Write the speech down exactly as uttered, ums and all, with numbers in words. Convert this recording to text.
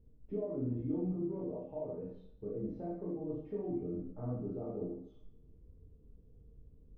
John and his younger brother Horace were inseparable as children and as adults.